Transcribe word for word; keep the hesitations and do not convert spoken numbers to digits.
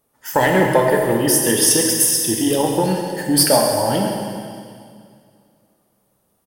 Friner Bucket released their sixth studio album, Who's Got Mine?